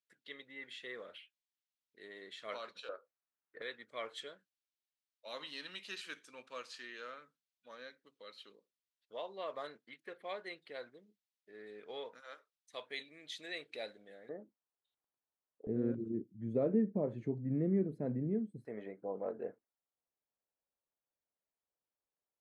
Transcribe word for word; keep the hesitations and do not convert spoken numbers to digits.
Tık Gemi diye bir şey var. Ee, şarkı. Parça. Evet, bir parça. Abi yeni mi keşfettin o parçayı ya? Manyak bir parça o. Vallahi ben ilk defa denk geldim. Ee, o Top elli'nin içine denk geldim yani. Ee, güzel de bir parça. Çok dinlemiyordum. Sen dinliyor musun Semih Cenk normalde?